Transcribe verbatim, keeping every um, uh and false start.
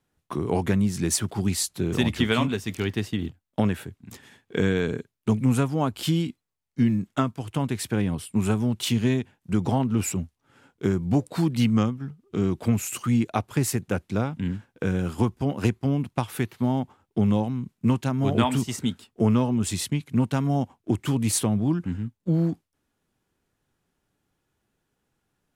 qu'organisent les secouristes. C'est l'équivalent de la sécurité civile. En effet. Euh, donc nous avons acquis une importante expérience. Nous avons tiré de grandes leçons. Euh, beaucoup d'immeubles euh, construits après cette date-là mmh. euh, répond, répondent parfaitement aux normes, notamment aux normes autour, sismiques. Aux normes sismiques, notamment autour d'Istanbul, mmh. où